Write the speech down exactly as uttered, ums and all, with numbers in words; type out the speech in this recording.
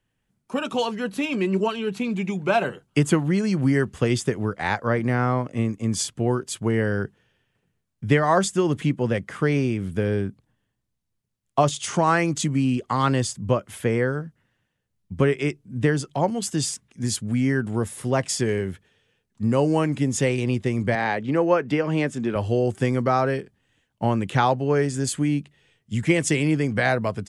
critical of your team and you want your team to do better. It's a really weird place that we're at right now in, in sports where there are still the people that crave the us trying to be honest but fair, but it there's almost this this weird reflexive, no one can say anything bad. You know what? Dale Hansen did a whole thing about it on the Cowboys this week. You can't say anything bad about the